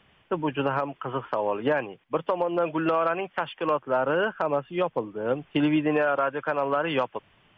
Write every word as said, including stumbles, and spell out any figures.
Bu juda ham qiziq savol. Ya'ni bir tomondan Gulnoraning tashkilotlari hammasi yopildi, televideniya, radio kanallari yopildi.